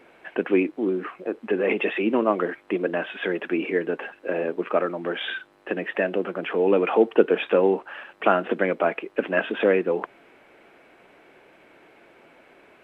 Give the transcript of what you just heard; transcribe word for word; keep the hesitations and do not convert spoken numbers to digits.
that we, we that the H S E no longer deem it necessary to be here, that uh, we've got our numbers to an extent under control. I would hope that there's still plans to bring it back if necessary, though.